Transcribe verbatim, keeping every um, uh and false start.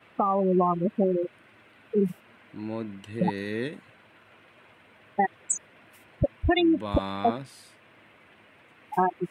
follow along with her is মধ্যে putting বাস uh,